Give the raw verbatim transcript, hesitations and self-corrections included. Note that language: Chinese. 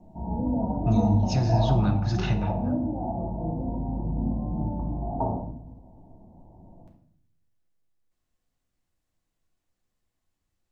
你你这样子入门不是太难了？